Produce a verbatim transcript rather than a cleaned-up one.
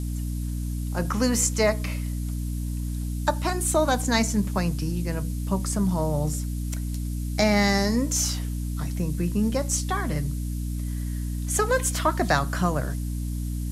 a glue stick, a pencil that's nice and pointy. You're gonna poke some holes, and I think we can get started. So let's talk about color.